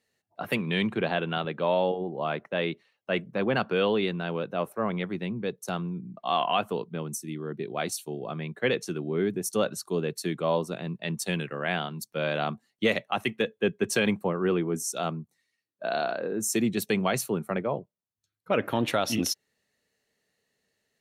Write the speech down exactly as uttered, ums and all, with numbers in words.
I think Noon could have had another goal. Like they they they went up early and they were they were throwing everything. But um, I, I thought Melbourne City were a bit wasteful. I mean, credit to the Woo. They still had to score their two goals and and turn it around. But um, yeah, I think that, that the turning point really was um, uh, City just being wasteful in front of goal. Quite a contrast. Yeah. In